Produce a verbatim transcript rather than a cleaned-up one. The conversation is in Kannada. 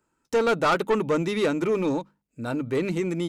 ಇಷ್ಟೆಲ್ಲ ದಾಟ್ಕೊಂಡ್ ಬಂದೀವಿ ಅಂದ್ರೂನು ನನ್ ಬೆನ್ ಹಿಂದ್ ನೀ